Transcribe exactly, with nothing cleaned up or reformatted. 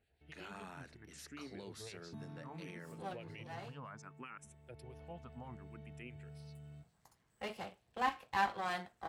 God is closer than the air. What made him realize at last that to withhold it longer would be dangerous. Okay, black outline